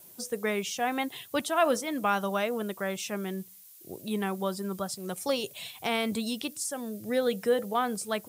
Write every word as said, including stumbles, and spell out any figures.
was The Greatest Showman, which I was in, by the way, when The Greatest Showman, you know, was in The Blessing of the Fleet, and you get some really good ones, like